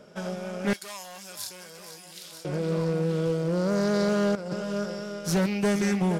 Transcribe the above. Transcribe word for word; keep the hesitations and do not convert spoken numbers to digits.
نگاه خیلی زنده میمون